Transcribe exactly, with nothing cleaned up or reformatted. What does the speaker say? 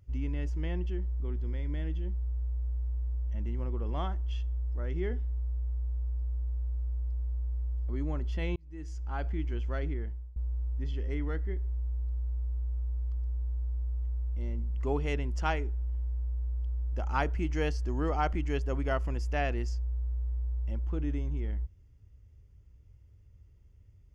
D N S manager, go to domain manager, and then you want to go to launch right here. And we want to change this I P address right here. This is your A record. And go ahead and type the I P address, the real I P address that we got from the status, and put it in here.